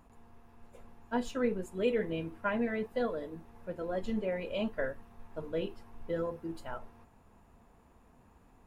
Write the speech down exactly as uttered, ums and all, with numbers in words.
Ushery was later named primary fill-in for the legendary anchor, the late Bill Beutel.